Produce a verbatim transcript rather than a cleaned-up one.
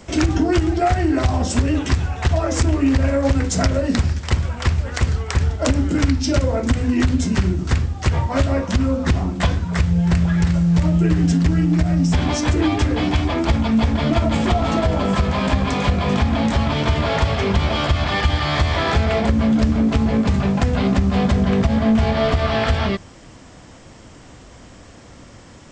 Green Day last week, I saw you there on the telly, and Billy Joe, I'm really into you. I like real punk. I've been into Green Day since Stupid. Now fuck off!